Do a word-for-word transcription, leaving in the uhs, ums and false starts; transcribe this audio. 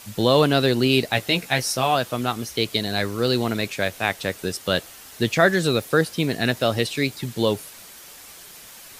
blow another lead. I think I saw, if I'm not mistaken, and I really want to make sure I fact check this, but the Chargers are the first team in N F L history to blow